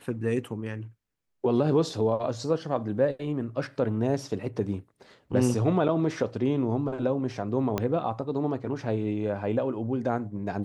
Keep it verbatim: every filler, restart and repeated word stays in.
في بدايتهم يعني. والله بص، هو استاذ اشرف عبد الباقي من اشطر الناس في الحته دي. بس امم هم لو مش شاطرين، وهم لو مش عندهم موهبه، اعتقد هم ما كانوش هي... هيلاقوا القبول ده عند عند